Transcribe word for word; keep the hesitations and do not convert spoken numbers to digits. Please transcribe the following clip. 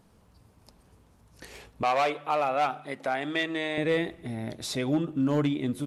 Ba bai, hala da, eta hemen ere, eh, segun nori entzuten